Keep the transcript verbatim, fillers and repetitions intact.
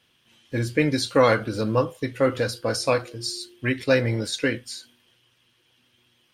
It has been described as a monthly protest by cyclists reclaiming the streets.